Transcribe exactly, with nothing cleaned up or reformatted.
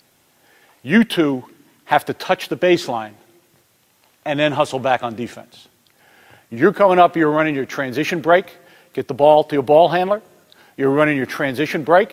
You two have to touch the baseline and then hustle back on defense. You're coming up, you're running your transition break, get the ball to your ball handler. You're running your transition break,